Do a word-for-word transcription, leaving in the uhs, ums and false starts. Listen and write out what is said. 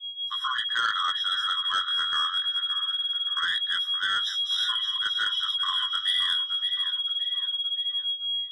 So for me, paradox is that life is a right? If there's some, if there's just